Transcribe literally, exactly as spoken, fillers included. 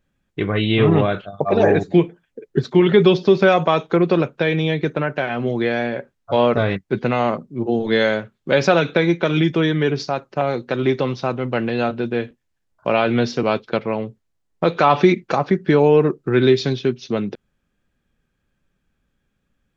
कि भाई ये हम्म हुआ था और पता वो। है स्कूल स्कूल के दोस्तों से आप बात करो तो लगता ही नहीं है कितना टाइम हो गया है लगता और है। इतना वो हो गया है। ऐसा लगता है कि कल ही तो ये मेरे साथ था, कल ही तो हम साथ में पढ़ने जाते थे और आज मैं इससे बात कर रहा हूँ। और काफी काफी प्योर रिलेशनशिप्स बनते